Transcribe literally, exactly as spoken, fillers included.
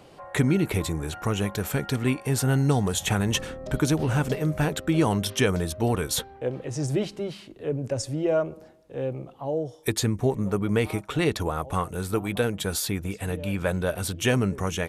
Communicating this project effectively is an enormous challenge because it will have an impact beyond Germany's borders. It's important that we make it clear to our partners that we don't just see the Energiewende as a German project.